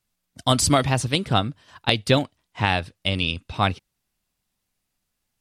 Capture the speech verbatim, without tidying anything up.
on Smart Passive Income, I don't have any podcast.